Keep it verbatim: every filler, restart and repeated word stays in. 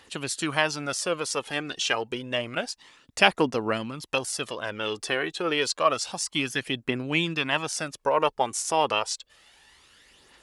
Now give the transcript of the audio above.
Each of his two hands in the service of him that shall be nameless, tackled the Romans, both civil and military, till he has got as husky as if he'd been weaned and ever since brought up on sawdust.